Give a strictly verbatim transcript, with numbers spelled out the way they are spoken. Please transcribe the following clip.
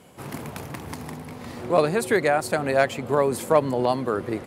Well, the history of Gastown actually grows from the lumber, because